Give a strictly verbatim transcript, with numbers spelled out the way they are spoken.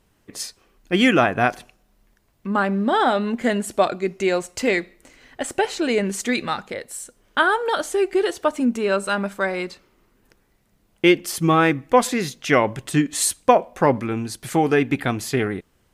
Are you like that? My mum can spot good deals too, especially in the street markets. I'm not so good at spotting deals, I'm afraid. It's my boss's job to spot problems before they become serious.